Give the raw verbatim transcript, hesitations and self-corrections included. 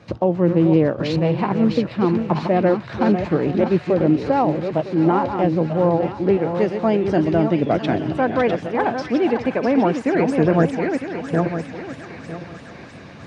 over the years. They haven't become a better country, maybe for themselves, but not as a world leader. Just plain simple, don't think about China. It's our greatest threat. We need to take it way more seriously than we're serious.